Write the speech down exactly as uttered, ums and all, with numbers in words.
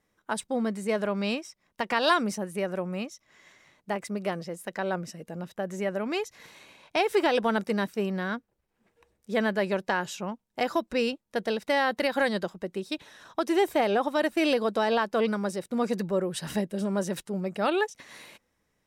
ας πούμε, της διαδρομής, τα καλάμισα της διαδρομής. Εντάξει, μην κάνεις έτσι, τα καλάμισα ήταν αυτά της διαδρομής. Έφυγα λοιπόν από την Αθήνα για να τα γιορτάσω. Έχω πει, τα τελευταία τρία χρόνια το έχω πετύχει, ότι δεν θέλω. Έχω βαρεθεί λίγο το ελάτε όλοι να μαζευτούμε, όχι ότι μπορούσα φέτος να μαζευτούμε κιόλας.